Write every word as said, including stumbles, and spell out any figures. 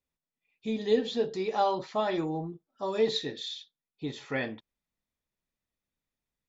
He lives at the Al Fayoum oasis, his friend.